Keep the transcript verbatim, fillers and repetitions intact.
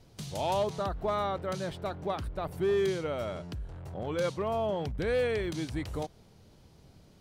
Volta à quadra nesta quarta-feira com LeBron, Davis e com